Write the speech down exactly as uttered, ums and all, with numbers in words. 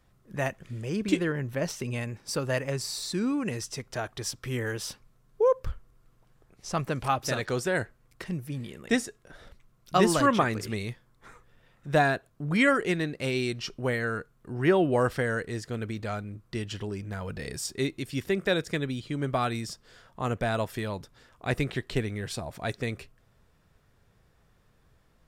that maybe they're investing in so that as soon as TikTok disappears, whoop, something pops up. And it goes there. Conveniently. This, this reminds me that we are in an age where real warfare is going to be done digitally nowadays. If you think that it's going to be human bodies on a battlefield, I think you're kidding yourself. I think